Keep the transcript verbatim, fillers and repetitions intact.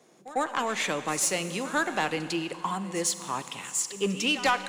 Support our show by saying you heard about Indeed on this podcast. Indeed dot